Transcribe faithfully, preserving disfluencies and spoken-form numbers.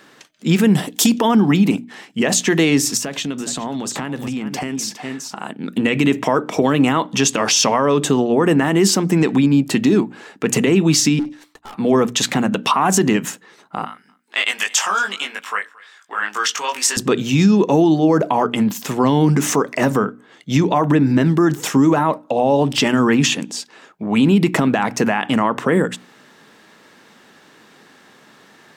Even keep on reading. Yesterday's section of the psalm was kind of the intense uh, negative part, pouring out just our sorrow to the Lord, and that is something that we need to do. But today we see more of just kind of the positive uh, and the turn in the prayer, where in verse twelve he says, "But you, O Lord, are enthroned forever. You are remembered throughout all generations." We need to come back to that in our prayers.